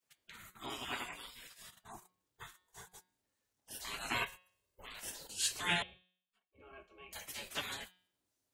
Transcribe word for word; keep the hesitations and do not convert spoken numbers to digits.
You don't have to make